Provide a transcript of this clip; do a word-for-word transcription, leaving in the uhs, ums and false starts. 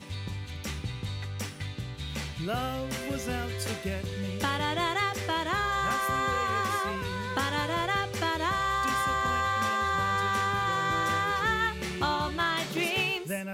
Love was out to get me. Ba-da-da-da-ba-da. That's the way it seemed. Ba-da-da-da-ba-da. Disappointment haunted all my dreams. All my dreams. Then I